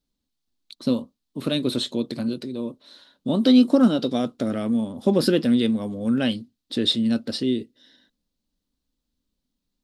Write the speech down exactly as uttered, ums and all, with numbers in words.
そう、オフラインこそ思考って感じだったけど、本当にコロナとかあったから、もうほぼ全てのゲームがもうオンライン中心になったし、